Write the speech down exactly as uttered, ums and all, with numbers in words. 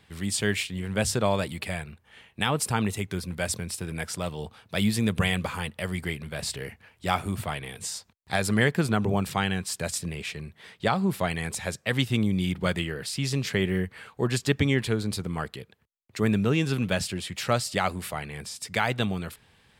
You've researched and you've invested all that you can. Now it's time to take those investments to the next level by using the brand behind every great investor, Yahoo Finance. As America's number one finance destination, Yahoo Finance has everything you need, whether you're a seasoned trader or just dipping your toes into the market. Join the millions of investors who trust Yahoo Finance to guide them on their